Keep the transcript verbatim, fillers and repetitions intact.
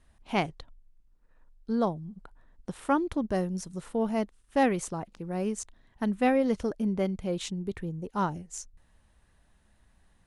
Head. Long, the frontal bones of the forehead very slightly raised, and very little indentation between the eyes.